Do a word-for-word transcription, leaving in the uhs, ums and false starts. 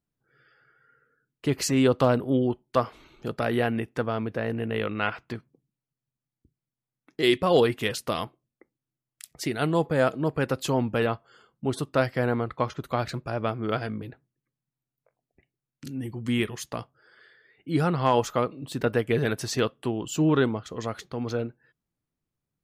keksii jotain uutta, jotain jännittävää, mitä ennen ei ole nähty. Eipä oikeastaan. Siinä on nopea, nopeita zombeja, muistuttaa ehkä enemmän kaksikymmentäkahdeksan päivää myöhemmin niin kuin virusta. Ihan hauska, sitä tekee sen, että se sijoittuu suurimmaksi osaksi tuommoiseen